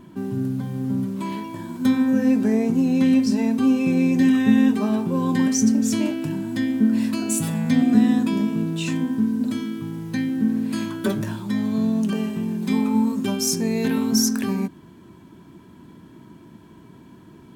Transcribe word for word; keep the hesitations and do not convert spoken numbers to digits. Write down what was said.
Глибині в землі невагомості світа настане чудо, там, де голоси розкриті.